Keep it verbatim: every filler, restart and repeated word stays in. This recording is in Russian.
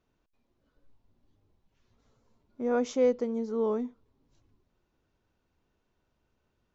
я вообще это не злой